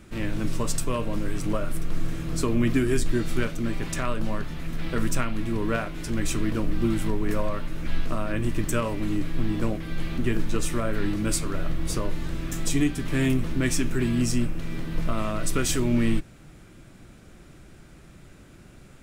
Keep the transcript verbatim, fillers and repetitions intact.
and then plus twelve under his left. So when we do his groups, we have to make a tally mark every time we do a rap to make sure we don't lose where we are. Uh, and he can tell when you when you don't get it just right or you miss a rap. So it's unique to Ping, makes it pretty easy, uh, especially when we